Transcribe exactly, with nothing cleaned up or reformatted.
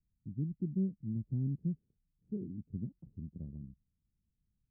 ییٚلہِ تہِ بہٕ نژان چھَس سٲری چھِ مےٚ اَسُن تراوان